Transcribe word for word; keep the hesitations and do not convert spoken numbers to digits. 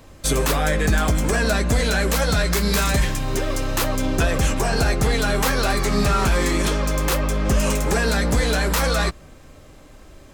So riding out, red light, green light, red light, good night. Ay, red light, green light, red light, good night. Red light, green light, red light.